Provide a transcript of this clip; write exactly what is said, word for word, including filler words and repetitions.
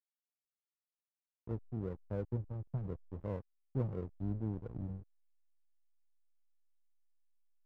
这次有开电风扇的时候，用耳机录的音。